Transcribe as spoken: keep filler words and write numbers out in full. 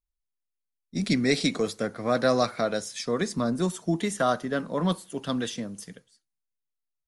იგი მეხიკოს და გვადალახარას შორის მანძილს ხუთი საათიდან ორმოც წუთამდე შეამცირებს.